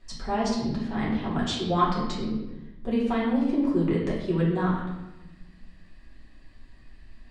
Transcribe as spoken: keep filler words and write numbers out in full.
surprised him to find how much he wanted to, but he finally concluded that he would not.